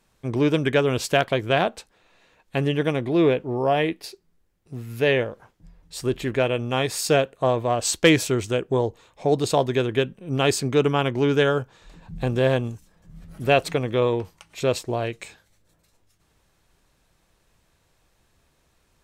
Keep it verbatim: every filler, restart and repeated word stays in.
and glue them together in a stack like that. And then you're going to glue it right there so that you've got a nice set of uh, spacers that will hold this all together. Get a nice and good amount of glue there. And then that's going to go just like